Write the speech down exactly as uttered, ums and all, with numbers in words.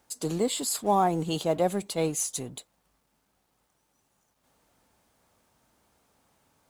delicious wine he had ever tasted.